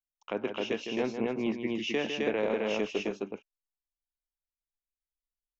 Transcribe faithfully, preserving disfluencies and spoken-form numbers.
Кадер кичәсеннән соң низге кичә бәрабәр кичәседер.